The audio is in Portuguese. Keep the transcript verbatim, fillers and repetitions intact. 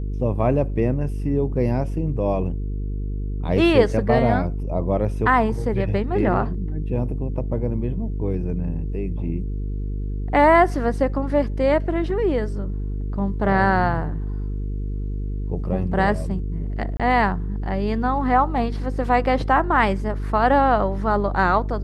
Só vale a pena se eu ganhasse em dólar. Aí Isso, seria ganhando. barato. Agora, se eu Aí seria bem converter, melhor. não adianta que eu vou estar pagando a mesma coisa, né? Entendi. É, se você converter é prejuízo. É, Comprar, comprar em comprar dólar. assim. É, é, aí não realmente você vai gastar mais. É, Fora o valor, a alta